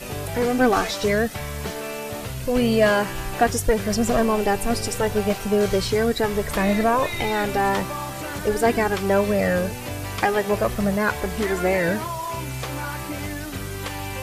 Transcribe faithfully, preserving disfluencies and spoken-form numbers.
I remember last year, we uh, got to spend Christmas at my mom and dad's house just like we get to do this year, which I'm excited about, and uh, it was like out of nowhere. I like woke up from a nap and he was there.